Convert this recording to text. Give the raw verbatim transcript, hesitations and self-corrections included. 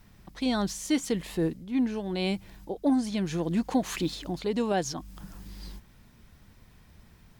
Après un cessez-le-feu d'une journée au onzième jour du conflit entre les deux voisins.